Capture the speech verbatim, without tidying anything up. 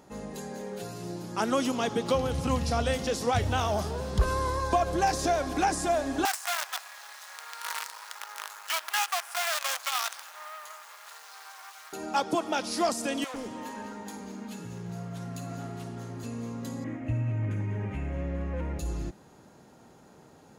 I know you might be going through challenges right now, but bless him, bless him, bless him. You never fail, oh God. I put my trust in you.